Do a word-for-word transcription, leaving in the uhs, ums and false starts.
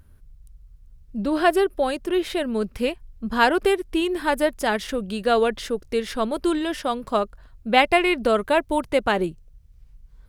দুহাজার পঁয়ত্রিশের মধ্যে ভারতের তিন হাজার চারশো গিগাওয়াট শক্তির সমতুল্য সংখ্যক ব্যাটারির দরকার পড়তে পারে।